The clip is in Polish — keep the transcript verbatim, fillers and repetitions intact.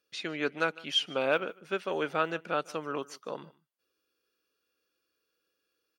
się jednaki szmer wywoływany pracą ludzką.